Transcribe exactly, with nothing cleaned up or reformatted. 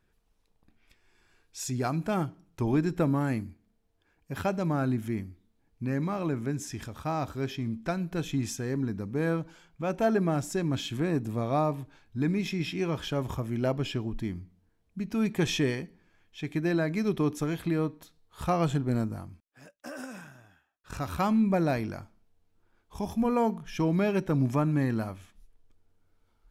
סיימת? תוריד את המים. אחד המעליבים. נאמר לבן שיחך אחרי שהמתנת שיסיים לדבר, ואתה למעשה משווה את דבריו למי שהשאיר עכשיו חבילה בשירותים. ביטוי קשה, שכדי להגיד אותו צריך להיות חרה של בן אדם. חכם בלילה. חוכמולוג שאומר את המובן מאליו.